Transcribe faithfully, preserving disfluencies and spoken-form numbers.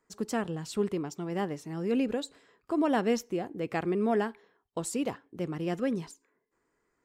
escuchar las últimas novedades en audiolibros como La Bestia, de Carmen Mola, o Sira, de María Dueñas.